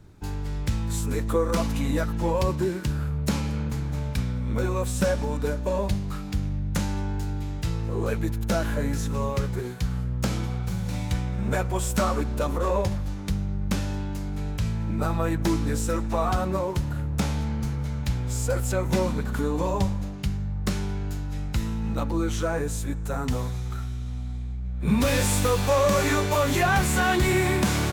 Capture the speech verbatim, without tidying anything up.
Сни короткі, як подих, мило, все буде ок. Лебідь птаха із гордих не поставить тавро на майбутнє серпанок, серця вогник крило, наближає світанок. Ми з тобою пов'язані